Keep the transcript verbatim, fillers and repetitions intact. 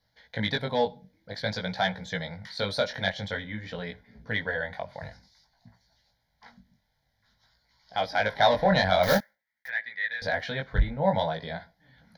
can be difficult, expensive, and time-consuming, so such connections are usually pretty rare in California. Outside of California, however, connecting data is actually a pretty normal idea.